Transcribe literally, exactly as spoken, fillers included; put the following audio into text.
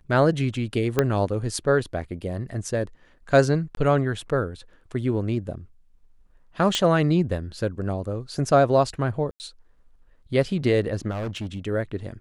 Malagigi gave Ronaldo his spurs back again and said, "Cousin, put on your spurs, for you will need them." "How shall I need them," said Ronaldo, "since I have lost my horse?" Yet he did as Malagigi directed him.